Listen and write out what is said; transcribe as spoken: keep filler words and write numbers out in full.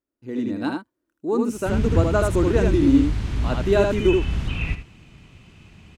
ಹೇಳಿನೇನ ಒಂದು ಸಣ್ಣ ಬದಲಾಸ್ ಕೊಡ್ರಿ ಅಂದೀನಿ. ಅತಿ ಆತಿದು.